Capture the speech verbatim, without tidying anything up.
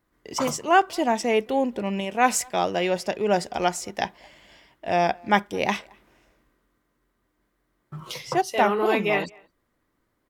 siis lapsena se ei tuntunut niin raskaalta juosta ylös alas sitä ö, mäkeä. Se, se on oikein.